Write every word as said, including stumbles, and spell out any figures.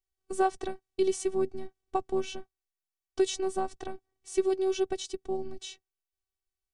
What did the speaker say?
Завтра или сегодня, попозже? Точно завтра, сегодня уже почти полночь.